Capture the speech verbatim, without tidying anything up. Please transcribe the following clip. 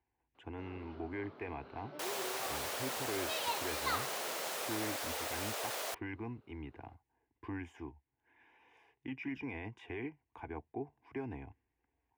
저는 목요일 때마다 페이퍼를 집에서 수요일 이 시간이 딱 불금입니다. 불수. 일주일 중에 제일 가볍고 후련해요.